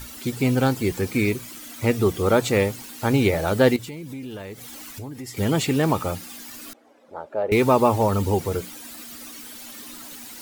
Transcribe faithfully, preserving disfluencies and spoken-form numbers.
की केंद्रांत येतकीर हे दोतोराचें आनी येरादारीचेंय बील लायत म्हूण दिसलें नाशिल्लें म्हाका. नाका रे बाबा हो अणभव परत.